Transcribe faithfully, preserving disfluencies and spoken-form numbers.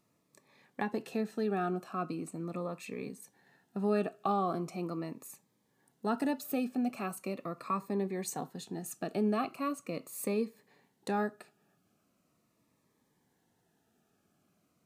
Wrap it carefully round with hobbies and little luxuries. Avoid all entanglements. Lock it up safe in the casket or coffin of your selfishness, but in that casket, safe, dark,